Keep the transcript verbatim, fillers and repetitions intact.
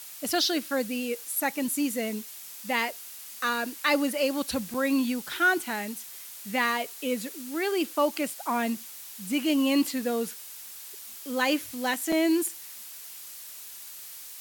especially for the second season, that um, I was able to bring you content that is really focused on digging into those life lessons